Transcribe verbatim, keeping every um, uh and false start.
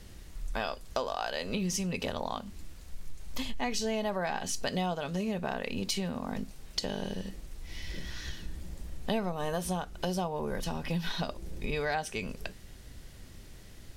Oh, a lot, and you seem to get along. Actually, I never asked, but now that I'm thinking about it, you two aren't, uh... Never mind, that's not, that's not what we were talking about. You were asking...